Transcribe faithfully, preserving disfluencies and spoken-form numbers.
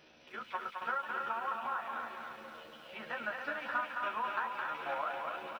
You should serve the fire. He's in the city hospital accident ward.